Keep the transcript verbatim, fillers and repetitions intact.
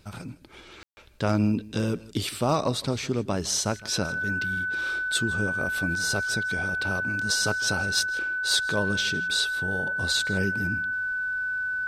Dann, äh, ich war Austauschschüler bei SAXA, wenn die Zuhörer von SAXA gehört haben. Das SAXA heißt Scholarships for Australian